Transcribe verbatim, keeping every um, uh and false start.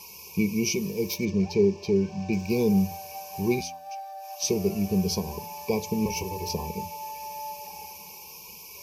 You, you should, excuse me, to, to begin research so that you can decide. That's when you should start deciding.